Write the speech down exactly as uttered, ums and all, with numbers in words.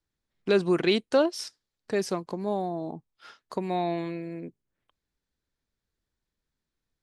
Los burritos, que son como, como un-